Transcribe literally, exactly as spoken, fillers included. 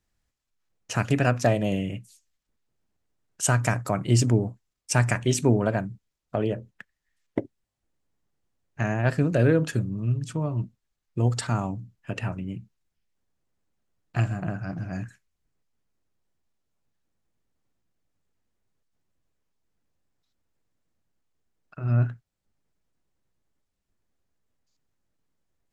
ฉากที่ประทับใจในซากะก่อนอิชิบูซากะอิชิบูแล้วกันเขาเรียกอ่าก็คือตั้งแต่เริ่มถึงช่วงโลกทาวน์แถวๆนี้อ่าอ่าอ่าอ่าอ่า